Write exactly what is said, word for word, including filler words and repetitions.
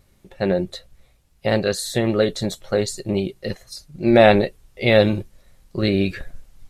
pennant, and assumed Leighton's place in the Isthmian League.